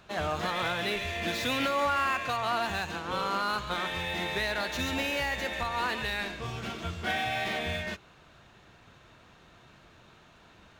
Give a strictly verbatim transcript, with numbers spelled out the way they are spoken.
Well, honey, the sooner I call her, uh-huh, you better choose me as your partner.